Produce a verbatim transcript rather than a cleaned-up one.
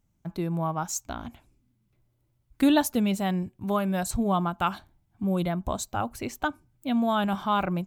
kääntyy mua vastaan. Kyllästymisen voi myös huomata muiden postauksista, ja mua aina harmittaa